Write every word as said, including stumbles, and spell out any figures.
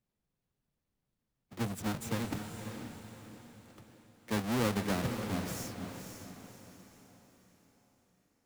Because it's not safe. God, you are the God of peace.